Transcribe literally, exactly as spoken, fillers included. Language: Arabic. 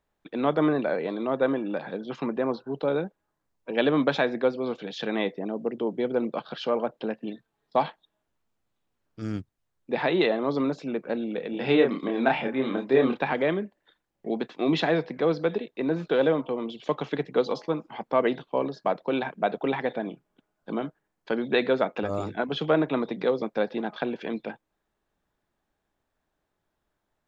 النوع ده من ال- يعني النوع ده من الظروف الماديه مظبوطه ده غالبا مبقاش عايز يتجوز برضه في العشرينات، يعني هو برضه بيفضل متاخر شويه لغايه ثلاثين. صح؟ امم. دي حقيقه، يعني معظم الناس اللي بقى اللي هي من الناحيه دي ماديا مرتاحه جامد وبت... ومش عايزه تتجوز بدري، الناس دي غالبا بتبقى مش بتفكر في فكره الجواز اصلا، وحطها بعيد خالص بعد كل بعد كل حاجه تانية. تمام. فبيبدا يتجوز على ال ثلاثين. اه. انا بشوف بقى انك لما تتجوز على ال ثلاثين هتخلف امتى؟